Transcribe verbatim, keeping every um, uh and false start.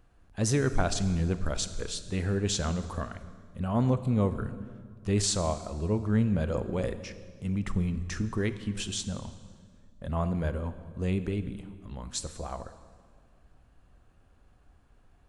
As they were passing near the precipice, they heard a sound of crying, and on looking over, they saw a little green meadow wedged in between two great heaps of snow, and on the meadow lay a baby amongst the flower.